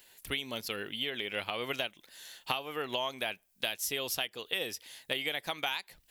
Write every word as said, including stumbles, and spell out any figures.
three months or a year later, however that, however long that that sales cycle is, that you're going to come back